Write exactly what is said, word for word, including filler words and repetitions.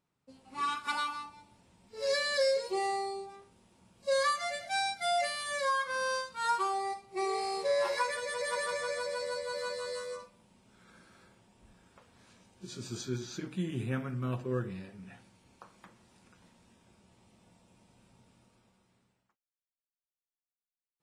This is a Suzuki Hammond mouth organ.